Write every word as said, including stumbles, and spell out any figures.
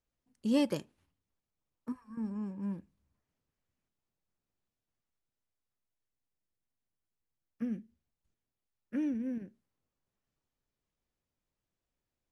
家で。うんうんうんうん。うんうんうん。